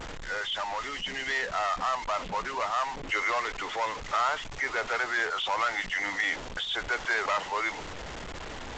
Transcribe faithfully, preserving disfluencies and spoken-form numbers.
شمالی و جنوبی هم برفباری و هم جریان طوفان است که در طرف سالنگ جنوبی شدت برفباری